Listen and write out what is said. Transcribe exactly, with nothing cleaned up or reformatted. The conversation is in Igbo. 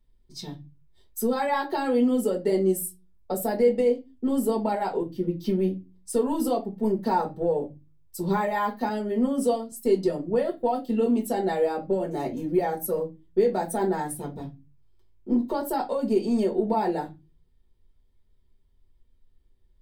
tụgharịa aka nri n'ụzọ Dennis Ọsadebe n'ụzọ gbara okirikiri soro ụzọ ọpụpụ nke abụọ tụgharịa aka nri n'ụzọ Stadium wee kwọọ kilomita narị abụọ na iri atọ wee bata na Asaba. Ngụkọta oge inye ụgbọala